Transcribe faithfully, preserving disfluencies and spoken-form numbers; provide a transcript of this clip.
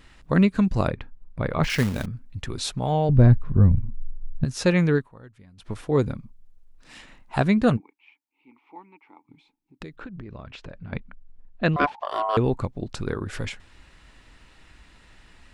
Barney complied by ushering them into a small back room and setting the required viands before them, having done which he informed the travelers that they could be lodged that night and left the able couple to their refreshment.